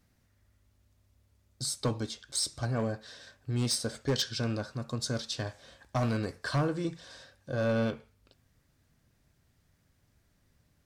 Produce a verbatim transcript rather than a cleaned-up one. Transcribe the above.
zdobyć wspaniałe miejsce w pierwszych rzędach na koncercie Anny Calvi.